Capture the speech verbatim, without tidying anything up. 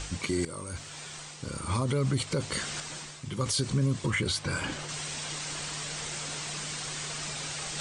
Díky, ale hádal bych tak dvacet minut po šesté.